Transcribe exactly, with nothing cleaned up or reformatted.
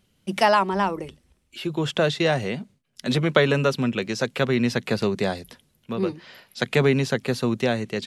ऐकायला आम्हाला आवडेल. ही गोष्ट अशी आहे, म्हणजे मी पहिल्यांदाच म्हटलं की सख्या बहिणी सख्या सवती आहेत. बरोबर, सख्या बहिणी सख्या सवती आहेत